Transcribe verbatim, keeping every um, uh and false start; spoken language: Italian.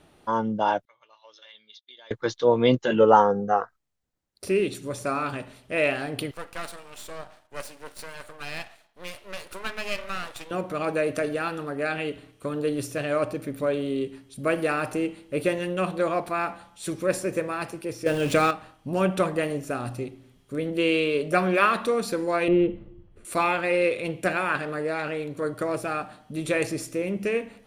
L'Olanda è proprio la cosa che mi ispira in questo momento è l'Olanda. Sì, ci può stare. Eh, anche in quel caso non so la situazione com'è, mi- me- come me la immagino, però da italiano magari con degli stereotipi poi sbagliati, e che nel nord Europa su queste tematiche siano già molto organizzati. Quindi da un lato se vuoi fare entrare magari in qualcosa di già esistente,